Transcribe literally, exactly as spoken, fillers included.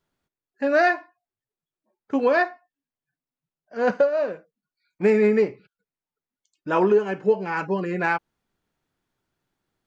ใช่ไหม? ถูกไหม? เออ นี่ ๆ ๆ แล้วเรื่องไอ้พวกงานพวกนี้นะ